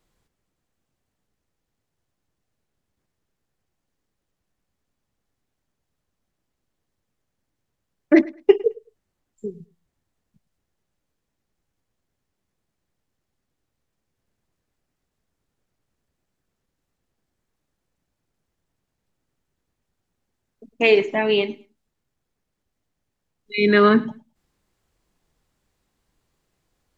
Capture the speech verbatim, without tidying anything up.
Sí. Ok, está bien. Bueno,